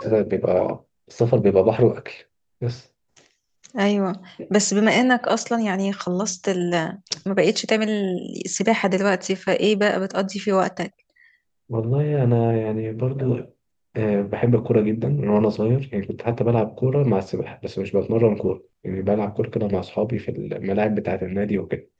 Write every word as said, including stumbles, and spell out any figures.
بيبقى السفر بيبقى بحر واكل بس. ايوه. بس بما انك اصلا يعني خلصت ال ما بقيتش تعمل سباحة دلوقتي، فايه بقى بتقضي في وقتك؟ والله انا يعني برضو آه، بحب الكوره جدا من وانا صغير، يعني كنت حتى بلعب كوره مع السباحه، بس مش بتمرن كوره، يعني بلعب كوره كده مع اصحابي في الملاعب بتاعه النادي وكده.